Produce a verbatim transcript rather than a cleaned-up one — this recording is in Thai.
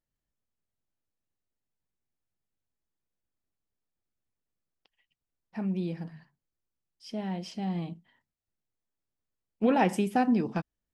ทำดีค่ะใช่ใช่อู้หลายซีซั่นอยู่ค่ะ